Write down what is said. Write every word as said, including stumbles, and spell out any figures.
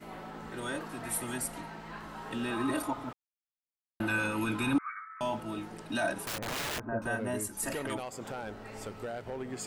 روايات دوستويفسكي، ال- الاخوه وال- والجريمه والرعب وال... لا ده ده ده It's gonna be an سحر awesome time. So grab hold of your